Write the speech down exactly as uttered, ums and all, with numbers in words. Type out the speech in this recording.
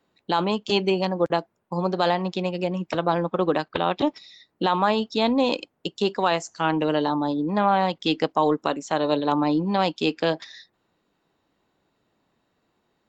ළමයෙක් ඒ දේ ගැන ගොඩක් කොහොමද බලන්නේ කියන එක ගැන හිතලා බලනකොට ගොඩක් වෙලාවට ළමයි කියන්නේ එක එක වයස් කාණ්ඩවල ළමයි ඉන්නවා, එක එක පෞල් පරිසරවල ළමයි ඉන්නවා, එක එක